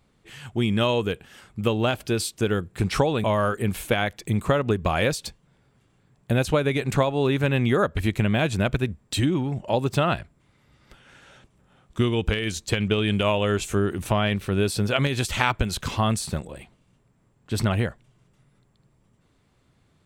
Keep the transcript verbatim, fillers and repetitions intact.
We know that the leftists that are controlling are, in fact, incredibly biased. And that's why they get in trouble even in Europe, if you can imagine that. But they do all the time. Google pays ten billion dollars for fine for this. And I mean, it just happens constantly. Just not here.